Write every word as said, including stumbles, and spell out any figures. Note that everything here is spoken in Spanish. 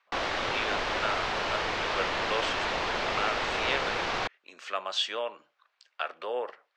tuberculosis pulmonar, fiebre, inflamación, ardor,